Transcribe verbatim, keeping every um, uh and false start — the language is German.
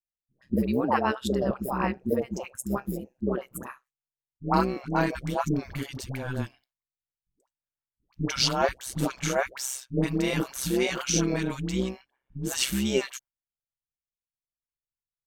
für die wunderbare Stille und vor allem für den Text von Finn Politzka. An eine Plattenkritikerin. Du schreibst von Tracks, in deren sphärische Melodien sich viel